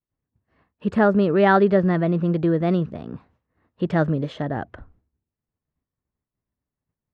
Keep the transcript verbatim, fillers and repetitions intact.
He tells me reality doesn't have anything to do with anything. He tells me to shut up.